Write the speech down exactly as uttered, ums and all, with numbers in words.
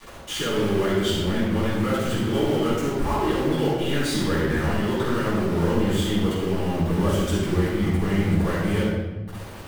shelling away this morning, but investors in global events are probably a little antsy right now. You look around the world, you see what's going on with the Russian situation, Ukraine, Crimea.